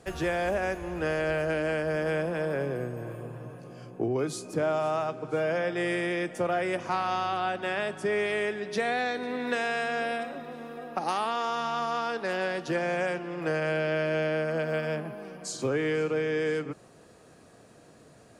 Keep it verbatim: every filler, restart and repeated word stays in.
جنة واستقبلت ريحانة الجنة. أنا جنة تصير